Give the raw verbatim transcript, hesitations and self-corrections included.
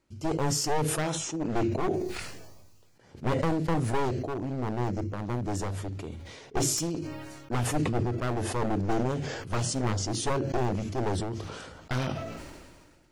un C F A sous l'écho, mais un vrai écho, une monnaie indépendante des Africains. Et si l'Afrique ne peut pas le faire, le Bénin va s'y lancer seul et inviter les autres à